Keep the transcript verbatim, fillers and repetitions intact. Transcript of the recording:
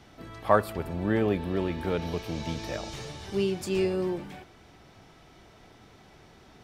Parts with really, really good looking detail. We do